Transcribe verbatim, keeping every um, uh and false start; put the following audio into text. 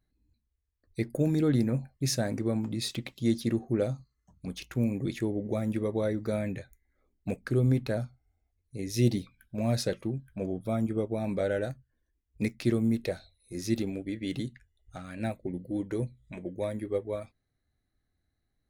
Ekkuumiro lino lisangibwa mu disitulikiti y'e Kiruhura mu kitundu eky'obugwanjuba bwa Uganda mu kilomita eziri mu asatu mu buvanjuba bwa Mbarara ne kilomita eziri mu bibiri ana ku luguudo mu bugwanjuba bwa